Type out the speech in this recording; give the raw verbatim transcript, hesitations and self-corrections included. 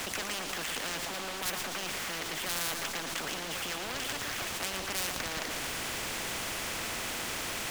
Medicamentos, como o Marco disse, já, portanto, inicia hoje. A entrega